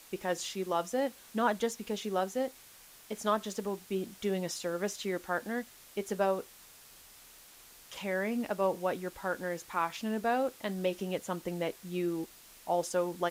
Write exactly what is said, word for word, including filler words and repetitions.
because she loves it, not just because she loves it. It's not just about be doing a service to your partner. It's about caring about what your partner is passionate about and making it something that you also like